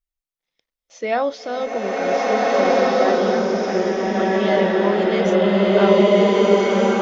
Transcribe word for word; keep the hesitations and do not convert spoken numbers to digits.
Se ha usado como canción publicitaria para la compañía de móviles Aol.